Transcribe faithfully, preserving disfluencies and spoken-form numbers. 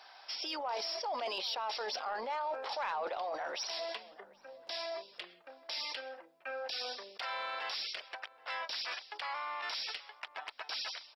See why so many shoppers are now proud owners.